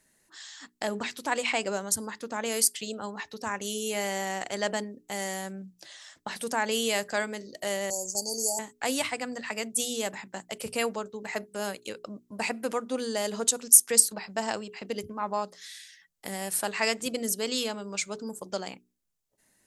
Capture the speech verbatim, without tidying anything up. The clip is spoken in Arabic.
آه، ومحطوط عليه حاجة بقى، مثلا محطوط عليه ايس كريم، او محطوط عليه آه، لبن، آم، محطوط عليه كراميل، آه، فانيليا، اي حاجة من الحاجات دي بحبها. الكاكاو برضو بحب، بحب برضو ال- الهوت شوكليت سبريسو، بحبها قوي، بحب الاتنين مع بعض. آه، فالحاجات دي بالنسبة لي من المشروبات المفضلة يعني.